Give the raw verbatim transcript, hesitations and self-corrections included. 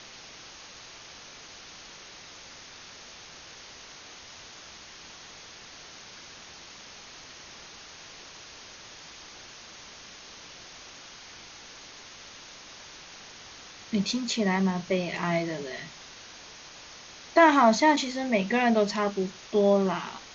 你听起来蛮悲哀的嘞，但好像其实每个人都差不多啦。